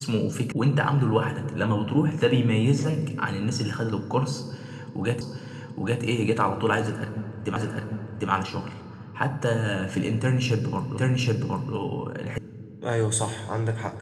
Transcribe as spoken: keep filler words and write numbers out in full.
اسمه فكر وانت عامله لوحدك، لما بتروح ده بيميزك عن الناس اللي خدت الكورس وجت وجت ايه جت على طول عايزه تقدم عايزه تقدم على شغل. حتى في الانترنشيب برضه الانترنشيب برضه ايوه صح، عندك حق.